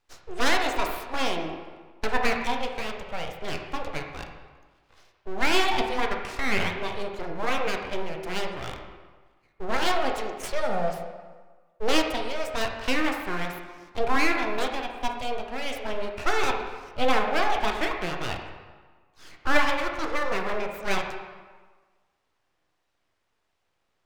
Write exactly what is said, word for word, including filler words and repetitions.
That is a swing of about eighty-five degrees. Now, think about that. Why, if you have a car that you can warm up in your driveway, why would you choose not to use that power source and go out in negative fifteen degrees when you could, you know, really get hot by that? Or in Oklahoma when it's like